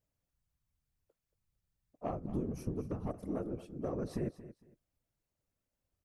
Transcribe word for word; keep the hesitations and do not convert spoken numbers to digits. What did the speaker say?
Abi duymuşumdur da hatırlamıyorum şimdi ama şey